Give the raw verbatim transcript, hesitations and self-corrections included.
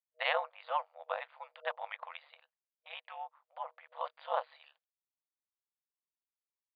তেওঁ নিজৰ মোবাইল ফোনটোতে বমি কৰিছিল। এইটো বৰ বিভৎস আছিল।